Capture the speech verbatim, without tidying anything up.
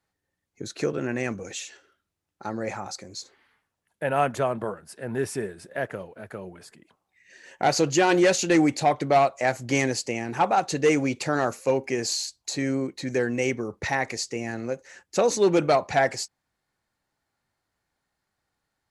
He was killed in an ambush. I'm Ray Hoskins. And I'm John Burns, and this is Echo, Echo Whiskey. All right, so John, yesterday we talked about Afghanistan. How about today we turn our focus to, to their neighbor, Pakistan? Let, tell us a little bit about Pakistan.